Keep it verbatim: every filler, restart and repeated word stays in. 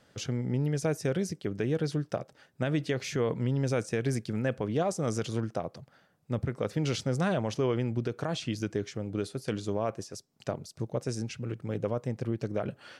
Що мінімізація ризиків дає результат. Навіть якщо мінімізація ризиків не пов'язана з результатом. Наприклад, він же ж не знає, можливо, він буде краще їздити, якщо він буде соціалізуватися, там, спілкуватися з іншими людьми, давати інтерв'ю і так далі.